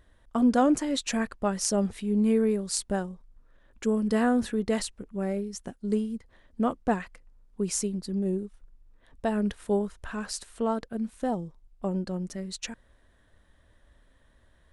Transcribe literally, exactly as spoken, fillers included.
On Dante's track by some funereal spell, drawn down through desperate ways that lead, not back, we seem to move, bound forth past flood and fell on Dante's track.